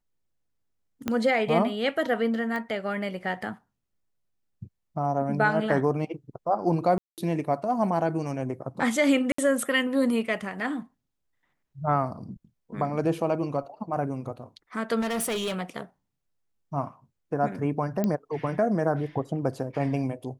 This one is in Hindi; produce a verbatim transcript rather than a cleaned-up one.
मुझे आइडिया हाँ नहीं है, पर रविंद्रनाथ टैगोर ने लिखा था। हाँ, रविंद्रनाथ बांग्ला। टैगोर ने ही लिखा था, उनका भी उसने लिखा था, हमारा भी उन्होंने लिखा था। अच्छा, हिंदी संस्करण भी उन्हीं का था ना। हाँ, हम्म। बांग्लादेश वाला भी उनका था, हमारा भी उनका था। हाँ, तो मेरा सही है मतलब। हाँ, तेरा हम्म। थ्री पॉइंट है, मेरा टू पॉइंट है, और मेरा भी क्वेश्चन बचा है पेंडिंग में तू।